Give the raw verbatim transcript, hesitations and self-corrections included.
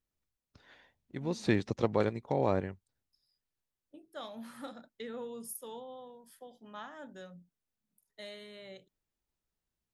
E você, está trabalhando em qual área? Então, eu sou formada